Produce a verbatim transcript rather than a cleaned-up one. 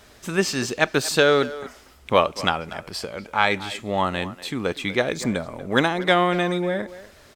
So this is episode... Well, it's not an episode. I just wanted to let you guys know we're not going anywhere.